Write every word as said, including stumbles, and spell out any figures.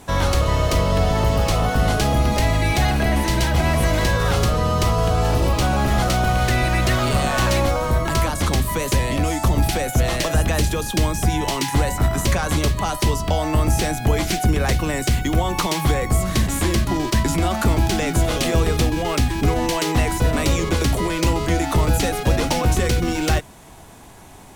Just want to see you undressed. The scars in your past was all nonsense, but you treat me like lens. You want convex, simple, it's not complex. Girl, you're the one, no one next. Now you be the queen, no beauty contest, but they all check me like